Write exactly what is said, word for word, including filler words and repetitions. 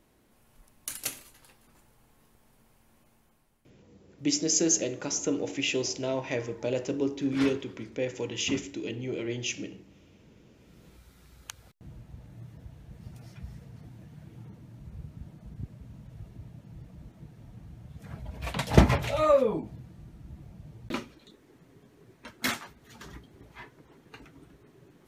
Businesses and custom officials now have a palatable two years to prepare for the shift to a new arrangement. Oh!